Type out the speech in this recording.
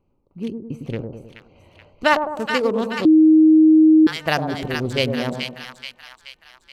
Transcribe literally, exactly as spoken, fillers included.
ги изстрелват. Това със сигурност е странно приложение.